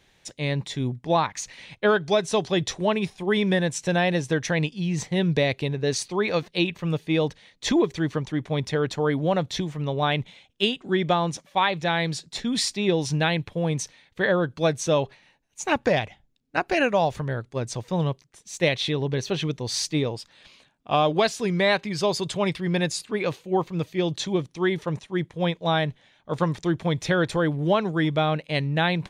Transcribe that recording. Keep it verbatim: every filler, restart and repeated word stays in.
and two blocks. Eric Bledsoe played twenty-three minutes tonight as they're trying to ease him back into this. Three of eight from the field, two of three from three-point territory, one of two from the line, eight rebounds, five dimes, two steals, nine points for Eric Bledsoe. That's not bad. Not bad at all from Eric Bledsoe, filling up the stat sheet a little bit, especially with those steals. Uh, Wesley Matthews, also twenty-three minutes, three of four from the field, two of three from three-point line, or from three-point territory, one rebound, and nine